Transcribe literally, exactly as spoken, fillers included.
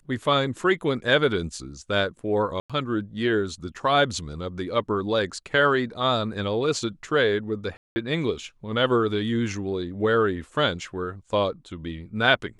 We find frequent evidences that for a hundred years the tribesmen of the Upper Lakes carried on an illicit trade with the hated English whenever the usually wary French were thought to be napping.